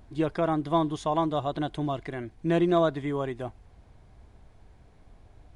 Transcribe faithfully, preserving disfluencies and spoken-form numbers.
Ciyakaran divan du salan da hatine tomar kirin. Nerîna wa divî warî da.